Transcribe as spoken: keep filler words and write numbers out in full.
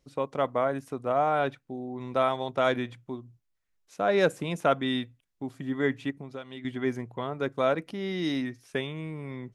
só trabalho, estudar, tipo, não dá vontade de, tipo, sair assim, sabe? Tipo, se divertir com os amigos de vez em quando. É claro que sem